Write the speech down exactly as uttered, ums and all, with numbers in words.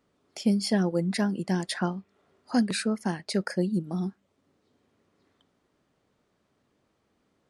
天下文章一大抄，换个说法就可以吗？